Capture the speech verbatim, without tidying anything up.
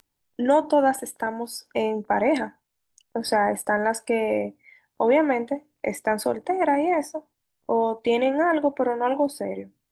no todas estamos en pareja. O sea, están las que obviamente están solteras y eso, o tienen algo, pero no algo serio.